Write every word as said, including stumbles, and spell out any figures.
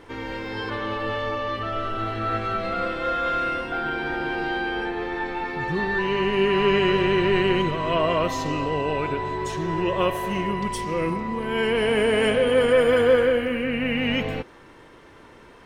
Bring us, Lord, to a future way.